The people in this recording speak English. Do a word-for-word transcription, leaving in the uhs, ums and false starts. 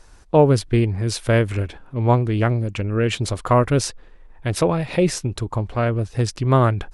always been his favorite among the younger generations of karters, and so I hastened to comply with his demand.